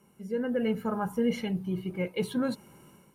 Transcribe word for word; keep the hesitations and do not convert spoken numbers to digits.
Visione delle informazioni scientifiche e sullo